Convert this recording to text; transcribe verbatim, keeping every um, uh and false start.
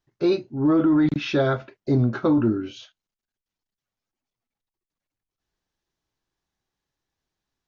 eight rotary shaft encoders.